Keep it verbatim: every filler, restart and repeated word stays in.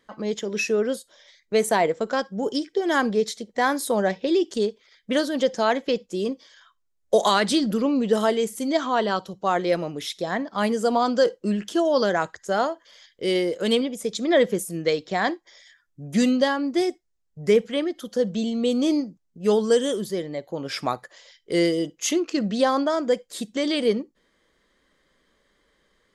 yapmaya çalışıyoruz vesaire. Fakat bu ilk dönem geçtikten sonra hele ki biraz önce tarif ettiğin o acil durum müdahalesini hala toparlayamamışken, aynı zamanda ülke olarak da e, önemli bir seçimin arifesindeyken gündemde depremi tutabilmenin yolları üzerine konuşmak. E, çünkü bir yandan da kitlelerin